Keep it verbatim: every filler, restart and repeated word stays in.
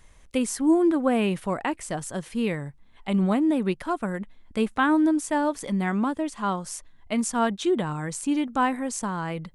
They swooned away for excess of fear, and when they recovered, they found themselves in their mother's house and saw Judar seated by her side.